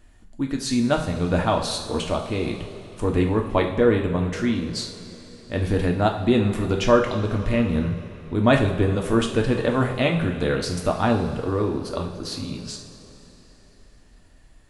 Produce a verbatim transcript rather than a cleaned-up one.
We could see nothing of the house or stockade, for they were quite buried among trees, and if it had not been for the chart on the companion, we might have been the first that had ever anchored there since the island arose out of the seas.